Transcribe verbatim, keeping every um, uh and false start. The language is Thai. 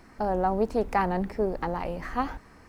เออแล้ววิธีการนั้นคืออะไรคะ